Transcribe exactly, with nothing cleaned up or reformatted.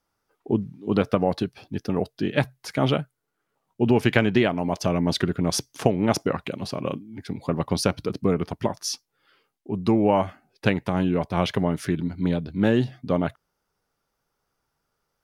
Och, och detta var typ nittonhundraåttioett kanske. Och då fick han idén om att så här, man skulle kunna fånga spöken och så här, liksom själva konceptet började ta plats. Och då tänkte han ju att det här ska vara en film med mig, Dan